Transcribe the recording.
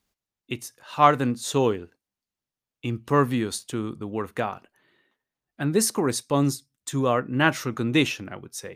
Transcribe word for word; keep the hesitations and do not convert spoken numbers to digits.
It's hardened soil, impervious to the word of God. And this corresponds to our natural condition, I would say.